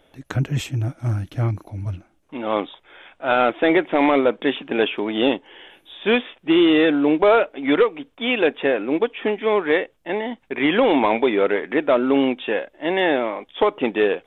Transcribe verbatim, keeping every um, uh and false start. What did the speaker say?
컨트리시나 아 그냥 공부를. No. 아 생각 정말 프레시들 쇼예. 수스디 롱바 유럽 기라체 롱바 춘조레 에네 릴롱 망보 요레 레다 롱체 에네 소틴데